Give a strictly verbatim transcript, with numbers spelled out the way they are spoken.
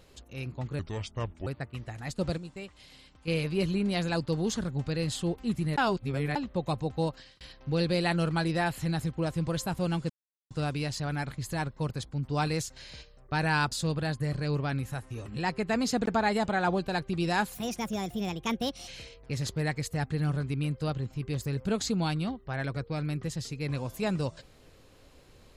en concreto hasta Poeta Quintana. Esto permite que diez líneas del autobús recuperen su itinerario. Poco a poco vuelve la normalidad en la circulación por esta zona, aunque todavía se van a registrar cortes puntuales para obras de reurbanización. La que también se prepara ya para la vuelta a la actividad es la Ciudad del Cine de Alicante, que se espera que esté a pleno rendimiento a principios del próximo año, para lo que actualmente se sigue negociando.